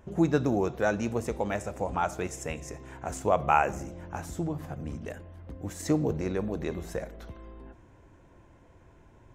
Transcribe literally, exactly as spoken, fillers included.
cuida do outro. Ali você começa a formar a sua essência, a sua base, a sua família. O seu modelo é o modelo certo.